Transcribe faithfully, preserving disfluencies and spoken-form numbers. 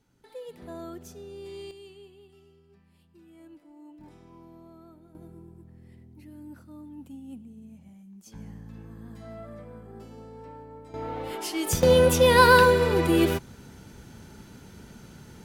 是清江的